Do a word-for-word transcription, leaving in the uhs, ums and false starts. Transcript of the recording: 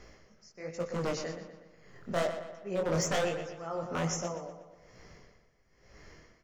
spiritual condition, but to be able to say it as well with my soul.